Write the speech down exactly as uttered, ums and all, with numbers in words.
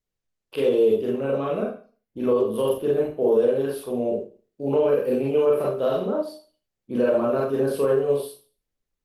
que tiene una hermana y los dos tienen poderes como uno, ve- el niño ve fantasmas y la hermana tiene sueños